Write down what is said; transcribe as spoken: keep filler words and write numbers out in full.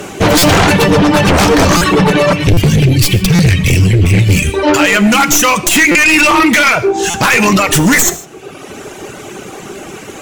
I am not your king any longer! I will not risk